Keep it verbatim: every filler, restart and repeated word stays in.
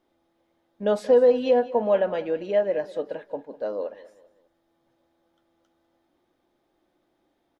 No se veía como la mayoría de las otras computadoras.